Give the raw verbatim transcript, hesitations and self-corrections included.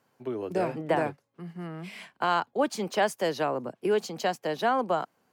Было, да? Да. да. Угу. А, очень частая жалоба. И очень частая жалоба